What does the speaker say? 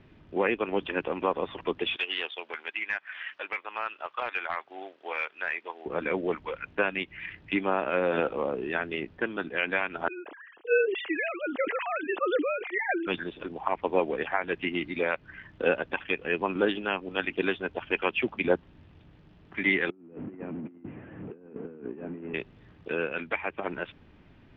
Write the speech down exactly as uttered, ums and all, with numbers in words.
وأيضا وجهت أنظار السلطة التشريعية صوب المدينة. البرلمان أقال العقوب ونائبه الأول والثاني، فيما يعني تم الإعلان عن مجلس المحافظة وإحالته إلى التحقيق. أيضا لجنة هنالك لجنة تحقيقات شكلت للقيام يعني البحث عن أسباب